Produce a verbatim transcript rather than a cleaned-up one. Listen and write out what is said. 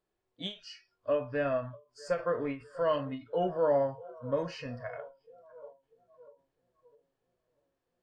each of them separately from the overall motion tab.